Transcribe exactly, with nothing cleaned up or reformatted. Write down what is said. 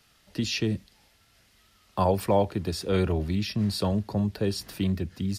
Die Auflage des Eurovision Song Contest findet dies